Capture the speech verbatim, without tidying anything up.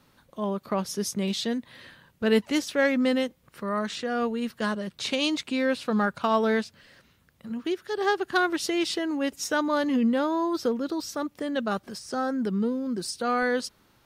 all across this nation. But at this very minute for our show, we've got to change gears from our callers, and we've got to have a conversation with someone who knows a little something about the sun, the moon, the stars,